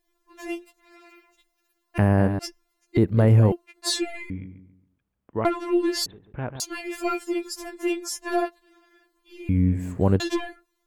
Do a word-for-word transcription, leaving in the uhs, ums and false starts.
and it may help to write perhaps you've wanted to